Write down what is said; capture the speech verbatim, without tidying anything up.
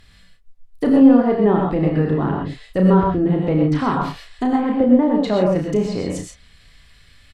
The meal had not been a good one. The mutton had been tough, and there had been no choice of dishes.